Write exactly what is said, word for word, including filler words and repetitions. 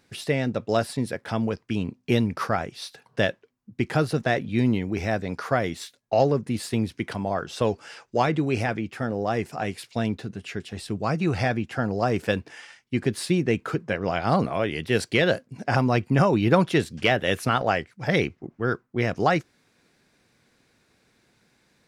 understand the blessings that come with being in Christ, that because of that union we have in Christ, all of these things become ours. So why do we have eternal life? I explained to the church, I said, why do you have eternal life? And you could see they could, they were like, I don't know, you just get it. I'm like, no, you don't just get it. It's not like, hey, we're, we have life